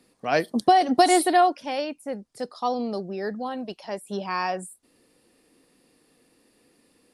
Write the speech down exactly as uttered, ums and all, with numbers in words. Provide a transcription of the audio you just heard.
right? But but is it okay to, to call him the weird one because he has